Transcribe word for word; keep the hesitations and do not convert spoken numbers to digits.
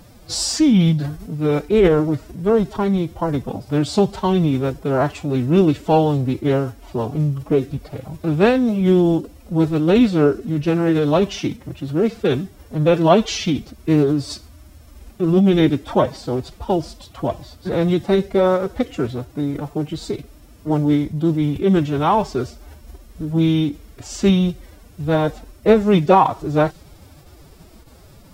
seed the air with very tiny particles. They're so tiny that they're actually really following the air flow in great detail. And then you, with a laser, you generate a light sheet, which is very thin, and that light sheet is illuminated twice, so it's pulsed twice. And you take uh, pictures of, the, of what you see. When we do the image analysis, we see that every dot is actually